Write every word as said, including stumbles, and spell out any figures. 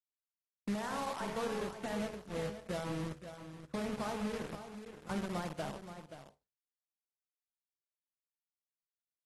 Now I go to the Senate with um, twenty-five years under my belt.